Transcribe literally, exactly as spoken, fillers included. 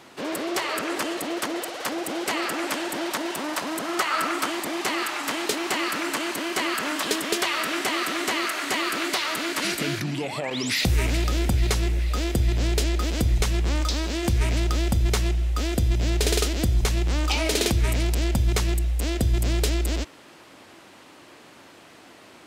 The Harlem Shake.